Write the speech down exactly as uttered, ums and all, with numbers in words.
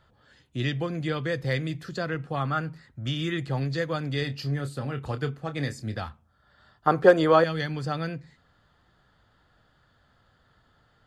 일본 기업의 대미 투자를 포함한 미일 경제관계의 중요성을 거듭 확인했습니다. 한편 이와야 외무상은